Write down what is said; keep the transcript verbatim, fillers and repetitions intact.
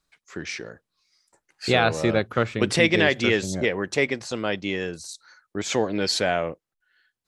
for sure. So, yeah, I see uh, that crushing. We're taking ideas. Yeah, we're taking some ideas. We're sorting this out.